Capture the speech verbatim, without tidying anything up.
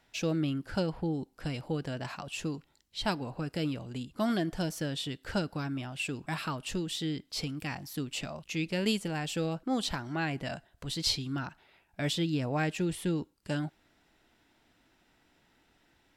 说明客户可以获得的好处，效果会更有力。功能特色是客观描述，而好处是情感诉求。举一个例子来说，牧场卖的不是骑马，而是野外住宿跟